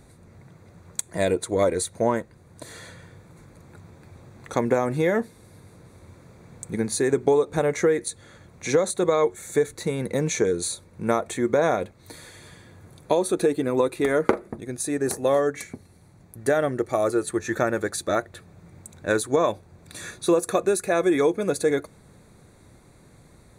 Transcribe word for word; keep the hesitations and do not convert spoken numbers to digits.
at its widest point. Come down here. You can see the bullet penetrates just about fifteen inches. Not too bad. Also taking a look here, you can see these large denim deposits, which you kind of expect as well. So let's cut this cavity open. Let's take a